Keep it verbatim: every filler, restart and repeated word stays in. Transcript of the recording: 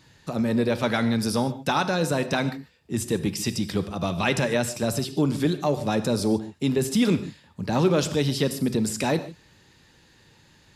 am Ende der vergangenen Saison. Dardai sei Dank ist der Big City Club aber weiter erstklassig und will auch weiter so investieren. Und darüber spreche ich jetzt mit dem Sky